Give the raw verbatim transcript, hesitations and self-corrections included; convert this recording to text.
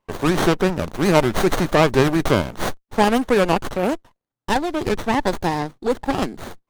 free shipping and three hundred sixty-five day returns. Planning for your next trip? Elevate your travel style with Quince.